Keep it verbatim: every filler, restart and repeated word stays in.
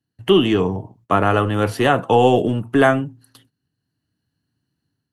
estudio para la universidad o un plan